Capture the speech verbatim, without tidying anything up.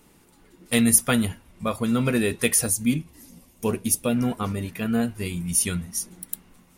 En España, bajo el nombre de Texas Bill, por Hispanoamericana de Ediciones.